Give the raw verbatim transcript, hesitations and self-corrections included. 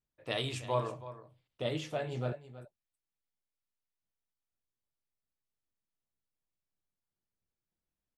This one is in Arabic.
تعيش بره. تعيش في انهي بلد؟